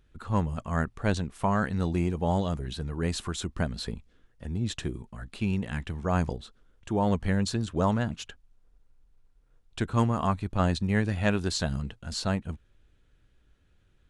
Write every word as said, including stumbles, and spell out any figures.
Vekoma are at present far in the lead of all others in the race for supremacy, and these two are keen, active rivals, to all appearances well matched. Tacoma occupies near the head of the sound a site of